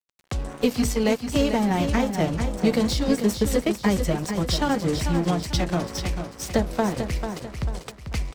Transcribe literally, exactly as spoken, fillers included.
If you select Pay by Line item, you can choose the specific items or charges you want to check out. Step five.